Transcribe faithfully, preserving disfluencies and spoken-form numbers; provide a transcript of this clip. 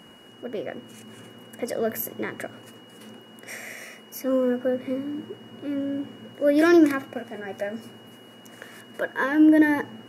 would be good, because it looks natural. So I'm gonna put a pin in. Well, you don't even have to put a pin right there, but I'm gonna